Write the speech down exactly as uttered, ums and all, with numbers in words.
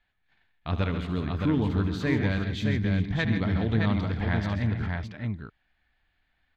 I thought it was really cruel of her to say that, and she's being petty by holding on to the past anger.